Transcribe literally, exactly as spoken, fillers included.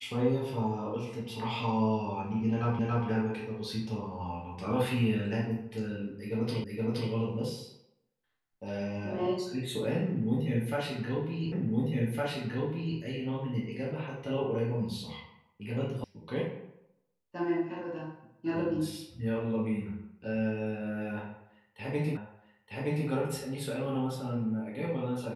شوية، فقُلت بصراحة نيجي نلعب نلعب لعبة كده بسيطة. لو تعرفي لعبة الإجابات الإجابات الغلط بس. آه، ماشي. هسألك سؤال وأنت ما ينفعش تجاوبي وأنت ما ينفعش تجاوبي أي نوع من الإجابة حتى لو قريبة من الصح. إجابات غلط، أوكي؟ تمام، حلو ده. يلا بينا. خلاص يلا بينا. أه... تحبي أنت تحبي أنت تجربي تسألني سؤال وأنا مثلا أجاوب، ولا أنا أسأل؟